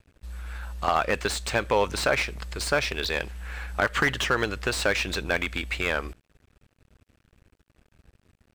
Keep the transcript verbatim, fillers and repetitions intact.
uh, at this tempo of the session that the session is in. I've predetermined that this session's at ninety B P M.